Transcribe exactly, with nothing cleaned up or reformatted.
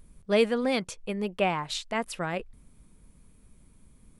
Lay the lint in the gash. That's right.